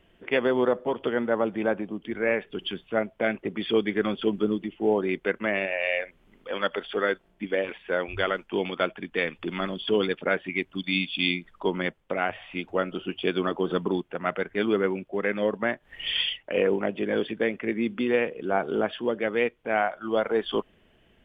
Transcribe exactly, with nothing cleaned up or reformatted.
Perché avevo un rapporto che andava al di là di tutto il resto, c'è stati tanti episodi che non sono venuti fuori, per me è una persona diversa, un galantuomo d'altri tempi, ma non solo le frasi che tu dici come prassi quando succede una cosa brutta, ma perché lui aveva un cuore enorme, eh, una generosità incredibile, la, la sua gavetta lo ha reso